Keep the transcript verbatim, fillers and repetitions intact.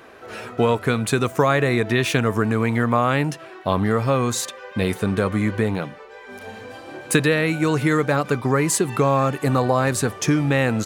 Welcome to the Friday edition of Renewing Your Mind. I'm your host, Nathan W. Bingham. Today, you'll hear about the grace of God in the lives of two men